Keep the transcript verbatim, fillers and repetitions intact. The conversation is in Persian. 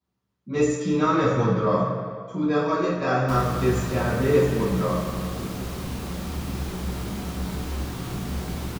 مسکینان خود را، توده‌های در هم دز کرده خود را